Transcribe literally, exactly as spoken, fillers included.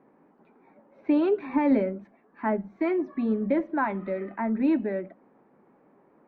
Saint Helens has since been dismantled and rebuilt.